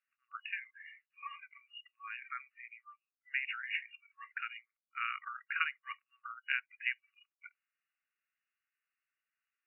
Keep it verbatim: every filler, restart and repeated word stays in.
Number two, Sazón is going to multiply if I don't see any real major issues with rough cutting uh, or cutting rough lumber at the table saw.